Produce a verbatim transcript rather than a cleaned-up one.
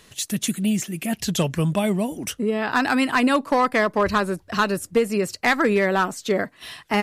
that you can easily get to Dublin by road. Yeah, and I mean, I know Cork Airport has its, had its busiest ever year last year. Um,